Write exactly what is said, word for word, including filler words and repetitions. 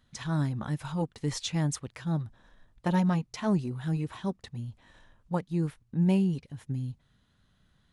time I've hoped this chance would come, that I might tell you how you've helped me, what you've made of me.